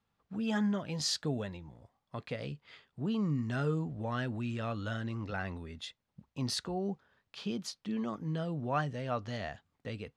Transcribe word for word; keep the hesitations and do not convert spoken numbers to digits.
We are not in school anymore, okay? We know why we are learning language. In school, kids do not know why they are there. They get